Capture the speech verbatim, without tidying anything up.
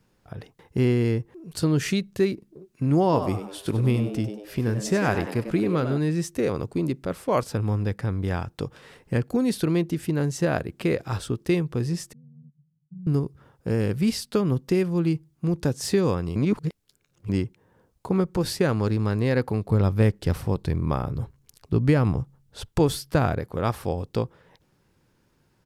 E sono usciti nuovi strumenti finanziari che prima non esistevano, quindi per forza il mondo è cambiato, e alcuni strumenti finanziari che a suo tempo esistevano hanno eh, visto notevoli mutazioni. Quindi come possiamo rimanere con quella vecchia foto in mano? Dobbiamo spostare quella foto